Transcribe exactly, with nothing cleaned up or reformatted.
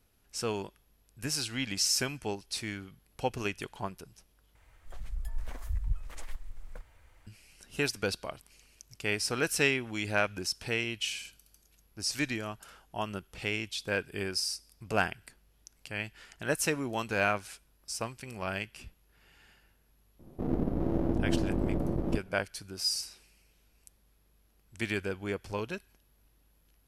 So this is really simple to populate your content. Here's the best part. Okay, so let's say we have this page, this video on the page that is blank. Okay, and let's say we want to have something like, actually let me get back to this video that we uploaded.